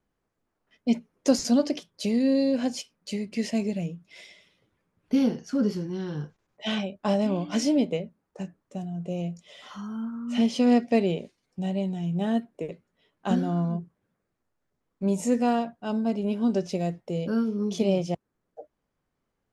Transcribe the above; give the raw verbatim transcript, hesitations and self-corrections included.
えっと、その時じゅうはち、じゅうきゅうさいぐらい。で、そうですよね。はい。あ、でもええ。初めてだったので、はあ。最初はやっぱり慣れないなって。うあのん。水があんまり日本と違ってうんうんうん。綺麗じゃ